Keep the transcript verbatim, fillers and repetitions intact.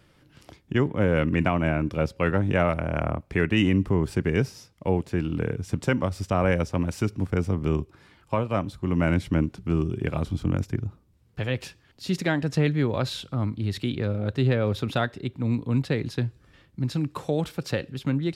Jo, øh, mit navn er Andreas Brygger. Jeg er P H D inde på C B S, og til øh, september så starter jeg som assistant professor ved Rotterdam School of Management ved Erasmus Universitetet. Perfekt. Sidste gang der talte vi jo også om I S G, og det her er jo som sagt ikke nogen undtagelse. Men sådan kort fortalt, hvis man virkelig